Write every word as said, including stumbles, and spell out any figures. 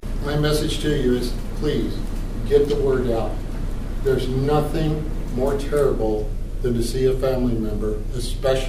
My message to you is, please, get the word out. There's nothing more terrible than to see a family member, especially